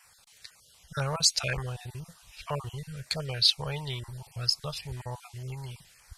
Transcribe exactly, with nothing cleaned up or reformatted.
There was a time when, for me, a commerce winning was nothing more than winning.